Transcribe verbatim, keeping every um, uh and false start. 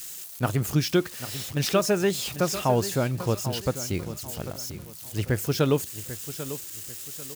Nach dem Frühstück entschloss er sich, das Haus für einen kurzen Spaziergang zu verlassen. Sich bei frischer Luft